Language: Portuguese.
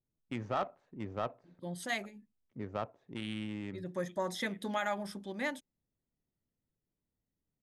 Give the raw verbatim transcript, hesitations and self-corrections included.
Exato, exato, Conseguem. exato. E E depois podes sempre tomar alguns suplementos.